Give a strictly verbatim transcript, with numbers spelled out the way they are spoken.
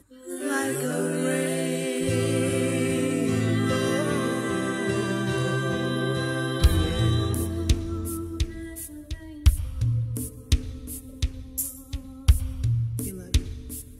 like a rainbow. You like it?